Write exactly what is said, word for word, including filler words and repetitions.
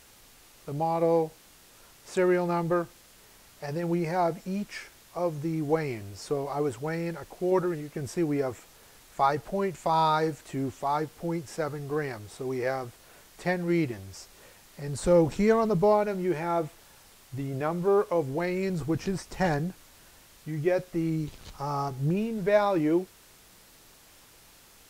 the model, serial number, and then we have each of the weighings. So I was weighing a quarter. You can see we have five point five to five point seven grams. So we have ten readings. And so here on the bottom you have the number of weighings, which is ten. You get the uh, mean value,